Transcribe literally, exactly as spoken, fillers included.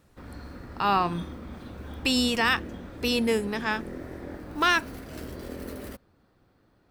ปีละปีหนึ่งนะคะมาก